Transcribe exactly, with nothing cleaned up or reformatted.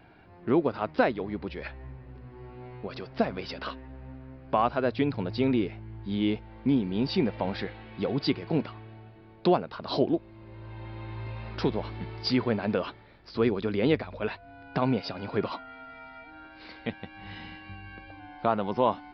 如果他再犹豫不决，我就再威胁他，把他在军统的经历以匿名信的方式邮寄给共党，断了他的后路。处座，机会难得，所以我就连夜赶回来，当面向您汇报。干得不错。